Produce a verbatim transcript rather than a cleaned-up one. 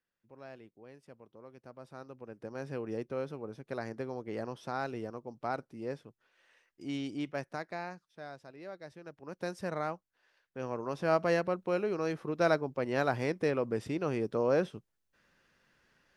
por la delincuencia, por todo lo que está pasando, por el tema de seguridad y todo eso, por eso es que la gente como que ya no sale, ya no comparte y eso. Y, y para estar acá, o sea, salir de vacaciones, pues uno está encerrado, mejor uno se va para allá para el pueblo y uno disfruta de la compañía de la gente, de los vecinos y de todo eso.